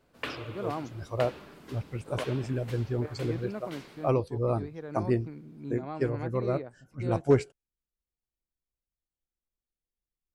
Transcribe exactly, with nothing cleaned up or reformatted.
sobre todo vamos. mejorar las prestaciones y la atención que se le presta a los ciudadanos. También eh, quiero recordar pues, la apuesta